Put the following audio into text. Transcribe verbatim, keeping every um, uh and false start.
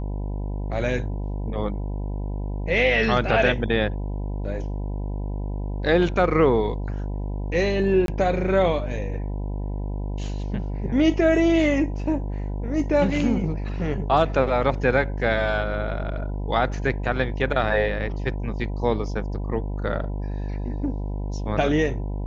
على يد. نون. ايه انت هتعمل ايه؟ طيب الترو الترو ايه ميتوريت ميتوريت. اه انت لو رحت هناك آه، وقعدت تتكلم كده هي- هيتفتنوا فيك خالص، هيفتكروك آه، اسمه ده طلياني.